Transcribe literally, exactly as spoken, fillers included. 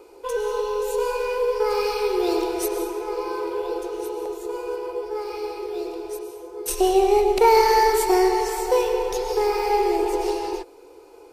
See the bells of